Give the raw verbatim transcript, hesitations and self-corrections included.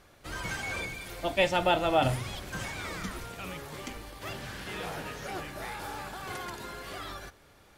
Oke, sabar, sabar.